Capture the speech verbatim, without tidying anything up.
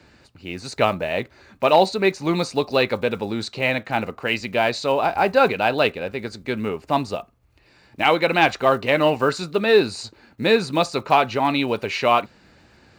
he's a scumbag, but also makes Loomis look like a bit of a loose cannon, kind of a crazy guy, so I, I dug it. I like it. I think it's a good move. Thumbs up. Now we got a match, Gargano versus The Miz. Miz must have caught Johnny with a shot.